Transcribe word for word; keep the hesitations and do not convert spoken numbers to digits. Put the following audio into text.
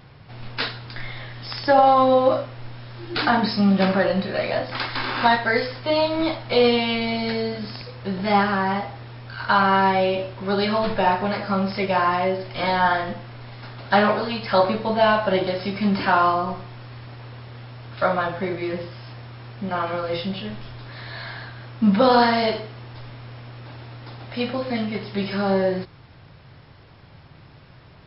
So I'm just gonna jump right into it, I guess. My first thing is that I really hold back when it comes to guys, and I don't really tell people that, but I guess you can tell from my previous non-relationships. But people think it's because